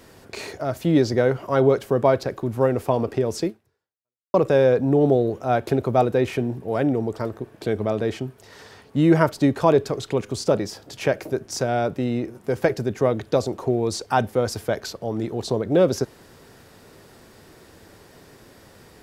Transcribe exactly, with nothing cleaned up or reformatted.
A few years ago, I worked for a biotech called Verona Pharma P L C. Part of their normal uh, clinical validation, or any normal clinical, clinical validation, you have to do cardiotoxicological studies to check that uh, the, the effect of the drug doesn't cause adverse effects on the autonomic nervous system.